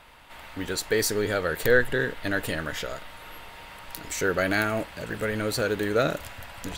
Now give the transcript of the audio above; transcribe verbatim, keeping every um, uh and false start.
we just basically have our character and our camera shot. I'm sure by now everybody knows how to do that. There's